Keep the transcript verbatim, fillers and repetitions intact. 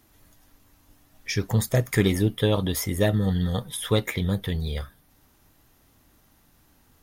Je constate que les auteurs de ces amendements souhaitent les maintenir.